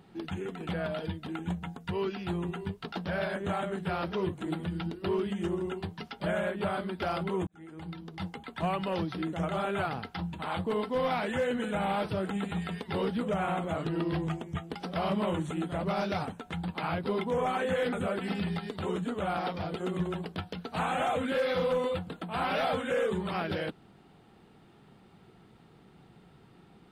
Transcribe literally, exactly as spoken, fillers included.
ìdí mi dẹ́rìndì oyè o ẹ̀yà mi ta gòkè oyè o ẹ̀yà mi ta gòkè o ọmọ òsì kàbálà àkókò ayé mi lásọdí mojúbà bàbá o ọmọ òsì kàbálà àkókò ayé mi lásọdí mojúbà bàbá o ara ulé o ara ulé o malẹ.